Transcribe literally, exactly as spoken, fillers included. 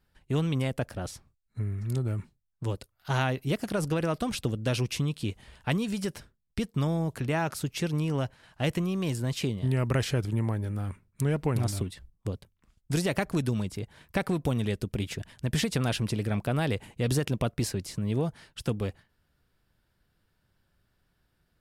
и он меняет окрас. Mm, ну да. Вот. А я как раз говорил о том, что вот даже ученики, они видят пятно, кляксу, чернила, а это не имеет значения. Не обращают внимания на... Ну, я понял. На да. суть. Вот. Друзья, как вы думаете, как вы поняли эту притчу? Напишите в нашем телеграм-канале и обязательно подписывайтесь на него, чтобы